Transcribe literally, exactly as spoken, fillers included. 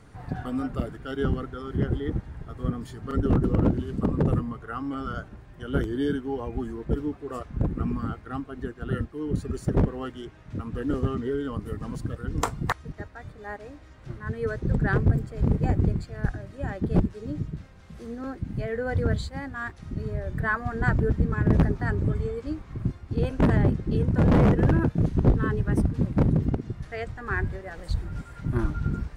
ಬಂದಂಥ ಅಧಿಕಾರಿಯ ವರ್ಗದವರಿಗಾಗಲಿ ಅಥವಾ ನಮ್ಮ ಸಿಬ್ಬಂದಿ ವರ್ಗದವರಾಗಲಿ ಬಂದಂಥ ನಮ್ಮ ಗ್ರಾಮದ ಎಲ್ಲ ಹಿರಿಯರಿಗೂ ಹಾಗೂ ಯುವಕರಿಗೂ ಕೂಡ ನಮ್ಮ ಗ್ರಾಮ ಪಂಚಾಯತ್ ಎಲ್ಲ ಎಂಟು ಸದಸ್ಯರ ಪರವಾಗಿ ನಮ್ಮ ಧನ್ಯವಾದಗಳನ್ನು ಹೇಳಿ ಒಂದು ನಮಸ್ಕಾರ. ಸಿದ್ದಪ್ಪ ಕಿಲಾರೆ, ನಾನು ಇವತ್ತು ಗ್ರಾಮ ಪಂಚಾಯತಿಗೆ ಅಧ್ಯಕ್ಷರಾಗಿ ಆಯ್ಕೆಯಾಗಿದ್ದೀನಿ. ಇನ್ನು ಎರಡೂವರೆ ವರ್ಷ ನಾ ಗ್ರಾಮವನ್ನು ಅಭಿವೃದ್ಧಿ ಮಾಡಬೇಕಂತ ಅಂದ್ಕೊಂಡಿದ್ದೀನಿ. ಏನು ಕ ಏನು ತೊಂದರೆ ಇದ್ರೂ ನಾನು ನಿಭಾಯಿಸ್ಕೊಂಡು ಪ್ರಯತ್ನ ಮಾಡ್ತೀವಿ ಆದಷ್ಟು.